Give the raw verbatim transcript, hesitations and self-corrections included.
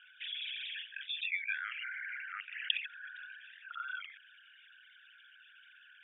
Two down.